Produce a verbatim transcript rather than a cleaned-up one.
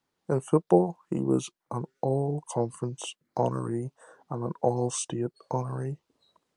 In football, he was an All-Conference honoree and an All-State honoree.